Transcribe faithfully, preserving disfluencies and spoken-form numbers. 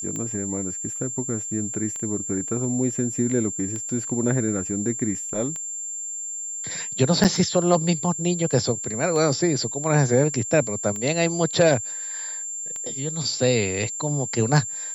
Yo no sé, hermano, es que esta época es bien triste porque ahorita son muy sensibles, lo que dices tú es como una generación de cristal. Yo no sé si son los mismos niños que son, primero, bueno, sí, son como una necesidad de cristal, pero también hay mucha, yo no sé, es como que una